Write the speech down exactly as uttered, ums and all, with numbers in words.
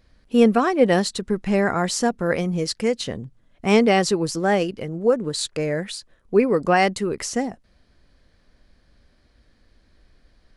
He invited us to prepare our supper in his kitchen, and as it was late and wood was scarce, we were glad to accept.